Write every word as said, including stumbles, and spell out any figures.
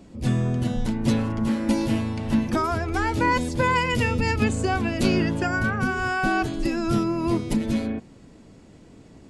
Calling my best friend, whoever somebody to talk to.